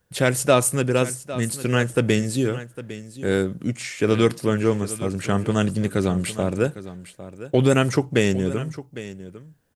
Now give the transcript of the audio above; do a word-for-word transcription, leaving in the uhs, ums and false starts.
Chelsea de aslında biraz Manchester United'a benziyor. üç ya da dört yıl önce olması lazım. Şampiyonlar Ligi'ni kazanmışlardı. O dönem çok beğeniyordum.